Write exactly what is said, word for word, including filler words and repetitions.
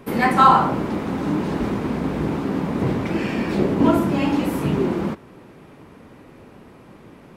And that's all.